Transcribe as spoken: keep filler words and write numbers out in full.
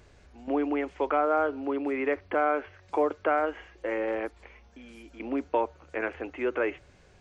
muy, muy enfocadas, muy, muy directas, cortas eh, y, y muy pop, en el sentido tradicional.